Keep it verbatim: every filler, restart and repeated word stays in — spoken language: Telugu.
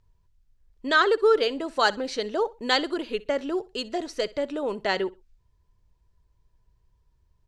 నాలుగు రెండు ఫార్మేషన్లో నలుగురు హిట్టర్లు, ఇద్దరు సెట్టర్లు ఉంటారు.